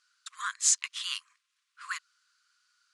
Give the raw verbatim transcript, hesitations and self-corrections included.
Once a king, who had